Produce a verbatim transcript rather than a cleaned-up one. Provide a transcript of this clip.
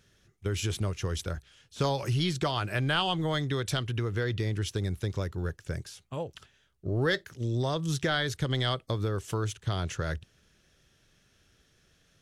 There's just no choice there. So he's gone. And now I'm going to attempt to do a very dangerous thing and think like Rick thinks. Oh. Rick loves guys coming out of their first contract.